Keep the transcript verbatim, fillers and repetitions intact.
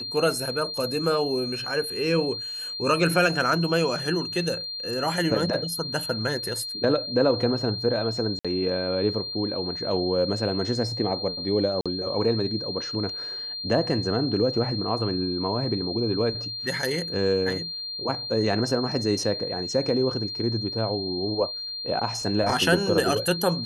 الكرة الذهبية القادمة ومش عارف ايه و... وراجل فعلا كان عنده ما يؤهله لكده، راح اليونايتد ده اصلا دفن مات يا اسطى. ده ل- ده لو كان مثلا فرقه مثلا زي آه، ليفربول او منش او مثلا مانشستر سيتي مع جوارديولا او او ريال مدريد او برشلونه، ده كان زمان دلوقتي واحد من اعظم المواهب اللي موجوده دلوقتي. دي حقيقة. آه، حقيقة. واحد- يعني مثلا واحد زي ساكا، يعني ساكا ليه واخد الكريدت بتاعه وهو احسن لاعب في عشان انجلترا دلوقتي؟ ارتيتا